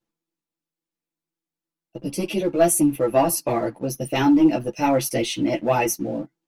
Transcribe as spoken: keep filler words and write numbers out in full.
A particular blessing for Vosparg was the founding of the power station at Wiesmoor.